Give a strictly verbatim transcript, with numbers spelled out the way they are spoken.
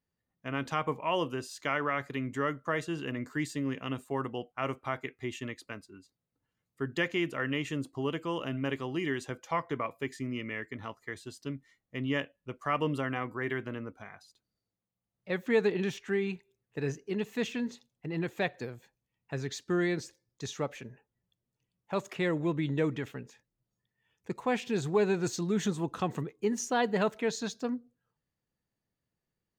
And on top of all of this, skyrocketing drug prices and increasingly unaffordable out-of-pocket patient expenses. For decades, our nation's political and medical leaders have talked about fixing the American healthcare system, and yet the problems are now greater than in the past. Every other industry that is inefficient and ineffective has experienced disruption. Healthcare will be no different. The question is whether the solutions will come from inside the healthcare system